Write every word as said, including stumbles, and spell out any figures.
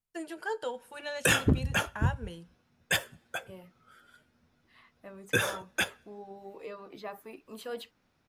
De um cantor. Fui na Alexandre Pires, amei. É. É muito bom. O, eu já fui em show de